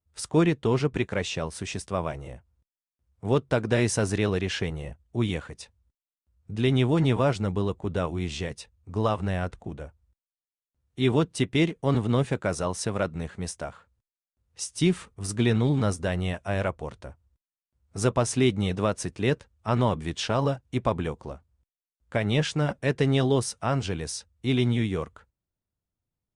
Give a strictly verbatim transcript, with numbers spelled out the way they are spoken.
вскоре тоже прекращал существование. Вот тогда и созрело решение – уехать. Для него не важно было, куда уезжать, главное – откуда. И вот теперь он вновь оказался в родных местах. Стив взглянул на здание аэропорта. За последние двадцать лет оно обветшало и поблекло. Конечно, это не Лос-Анджелес или Нью-Йорк.